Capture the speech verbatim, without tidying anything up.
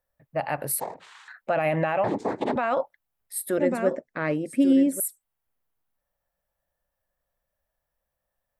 the episode. But I am not only talking about students about with I E Ps,